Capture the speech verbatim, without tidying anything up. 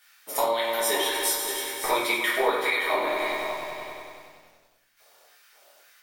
Following positions, pointing toward the opponent.